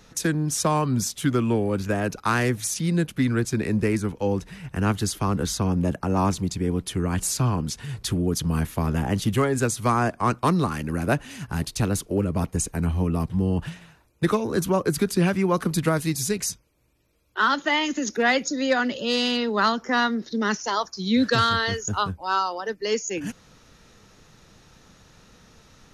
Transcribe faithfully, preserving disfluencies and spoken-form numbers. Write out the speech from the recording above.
written psalms to the Lord that I've seen it being written in days of old, and I've just found a psalm that allows me to be able to write psalms towards my Father. And she joins us via on, online, rather, uh, to tell us all about this and a whole lot more. Nicole, it's well, it's good to have you. Welcome to Drive three to six. Oh, thanks. It's great to be on air. Welcome to myself, to you guys. Oh, wow, what a blessing.